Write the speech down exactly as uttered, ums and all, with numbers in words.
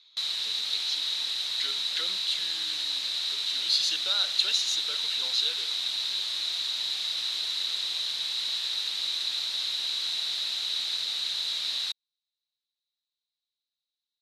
Comme, comme tu comme tu veux, si c'est pas, tu vois, si c'est pas confidentiel.